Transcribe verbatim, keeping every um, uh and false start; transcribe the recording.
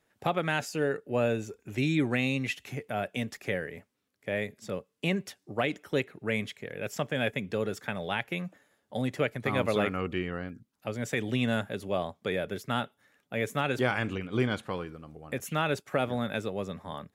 Puppet Master was the ranged uh, int carry. Okay, so int right click range carry. That's something that I think Dota is kind of lacking. Only two I can think oh, of are like O D, right? I was gonna say Lina as well, but yeah, there's not like it's not as yeah, and Lina. Lina is probably the number one. It's actually. not as prevalent as it was in Han.